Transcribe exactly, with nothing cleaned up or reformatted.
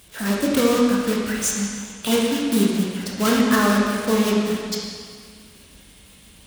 Try the door of your prison every evening at one hour before midnight.